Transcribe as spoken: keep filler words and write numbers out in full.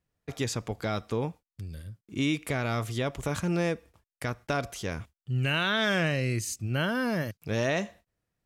βάρκες από κάτω, ναι, ή καράβια που θα είχαν κατάρτια. Nice, nice. Ε,